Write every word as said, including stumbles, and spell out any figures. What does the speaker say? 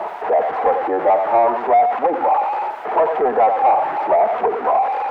That's plushcare.com slash weight loss. plushcare.com slash weight loss.